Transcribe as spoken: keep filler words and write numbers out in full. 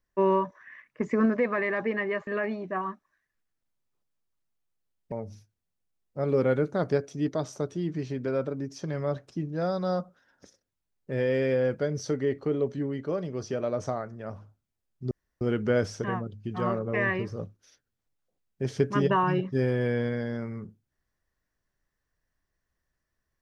che secondo te vale la pena di essere la vita? Oh. Allora, in realtà piatti di pasta tipici della tradizione marchigiana, eh, penso che quello più iconico sia la lasagna. Dovrebbe essere Ah, marchigiana, da quanto ok, so. ma dai. Effettivamente, ehm,